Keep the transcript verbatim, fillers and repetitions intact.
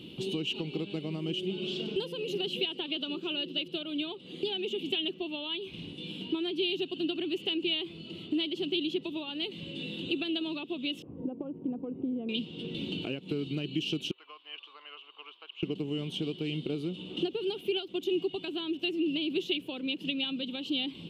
Coś konkretnego na myśli? No są mistrzostwa świata, wiadomo, halo tutaj w Toruniu. Nie mam jeszcze oficjalnych powołań. Mam nadzieję, że po tym dobrym występie znajdę się na tej liście powołanych i będę mogła pobiec dla Polski na polskiej ziemi. A jak te najbliższe trzy tygodnie jeszcze zamierzasz wykorzystać, przygotowując się do tej imprezy? Na pewno chwilę odpoczynku pokazałam, że to jest w najwyższej formie, w której miałam być właśnie